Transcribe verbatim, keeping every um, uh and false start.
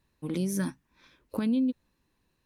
Uliza, kwa nini